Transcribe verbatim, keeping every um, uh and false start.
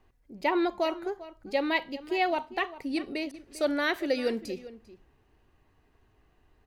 jamma korka jamaƴƴi kewat takka yimɓe so naafila yonti